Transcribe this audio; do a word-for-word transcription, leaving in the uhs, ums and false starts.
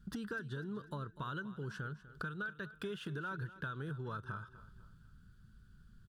मूर्ति का जन्म और पालन पोषण कर्नाटक के शिदलाघट्टा में हुआ था।